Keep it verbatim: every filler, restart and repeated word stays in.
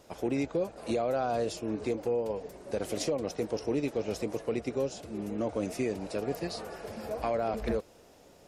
jurídico y ahora es un tiempo de reflexión. Los tiempos jurídicos, los tiempos políticos no coinciden muchas veces. Ahora creo